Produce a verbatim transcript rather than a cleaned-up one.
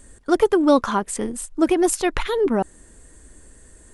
Look at the Wilcoxes. Look at Mister Pembroke.